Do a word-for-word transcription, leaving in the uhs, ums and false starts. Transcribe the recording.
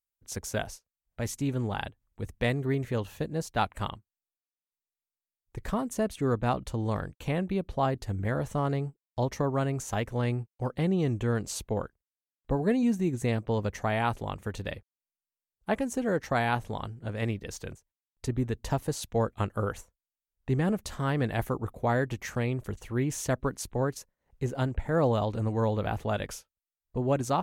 Success by Stephen Ladd with ben greenfield fitness dot com. The concepts you're about to learn can be applied to marathoning, ultra running, cycling, or any endurance sport, but we're going to use the example of a triathlon for today. I consider a triathlon of any distance to be the toughest sport on earth. The amount of time and effort required to train for three separate sports is unparalleled in the world of athletics. But what is often